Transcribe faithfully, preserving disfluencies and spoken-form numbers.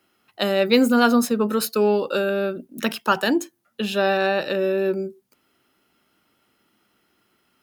E, więc znalazłam sobie po prostu e, taki patent, że... E,